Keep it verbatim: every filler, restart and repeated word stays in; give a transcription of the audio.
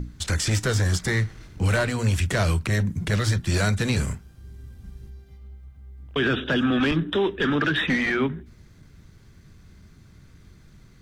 los taxistas en este horario unificado? ¿Qué, qué receptividad han tenido? Pues hasta el momento hemos recibido